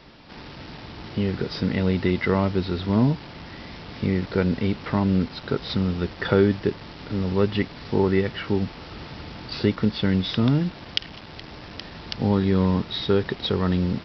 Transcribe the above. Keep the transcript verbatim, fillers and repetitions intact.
Here we've got some L E D drivers as well. Here we've got an EEPROM that's got some of the code that and the logic for the actual sequencer inside. All your circuits are running